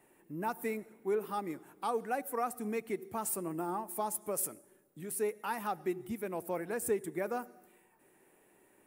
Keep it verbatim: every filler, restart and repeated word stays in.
Nothing will harm you. I would like for us to make it personal now, first person. You say, I have been given authority. Let's say it together.